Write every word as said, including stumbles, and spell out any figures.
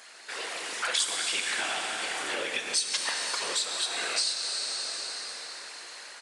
I just want to keep kind of really getting some close-ups of this.